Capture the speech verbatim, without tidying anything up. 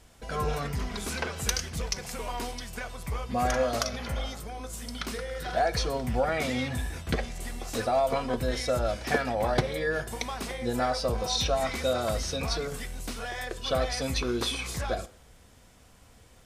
Going. My uh, actual brain is all under this uh, panel right here. Then also the shock uh, sensor. Shock sensor is about